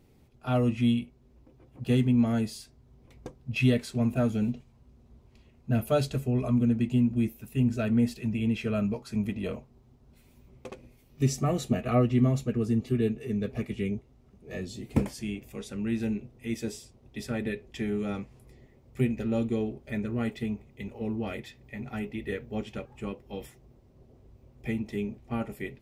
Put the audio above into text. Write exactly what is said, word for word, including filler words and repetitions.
R O G gaming mice G X one thousand. Now first of all, I'm going to begin with the things I missed in the initial unboxing video. This mouse mat, R O G mouse mat, was included in the packaging. As you can see, for some reason Asus decided to um, print the logo and the writing in all white, and I did a bodged up job of painting part of it